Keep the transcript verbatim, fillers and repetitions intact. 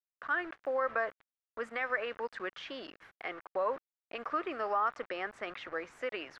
pined for but was never able to achieve, end quote, including the law to ban sanctuary cities,